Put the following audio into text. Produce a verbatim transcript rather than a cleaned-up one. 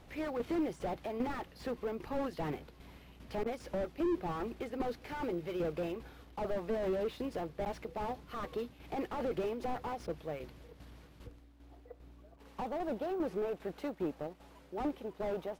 appear within the set and not superimposed on it. Tennis or ping pong is the most common video game, although variations of basketball, hockey, and other games are also played. Although the game was made for two people, one can play just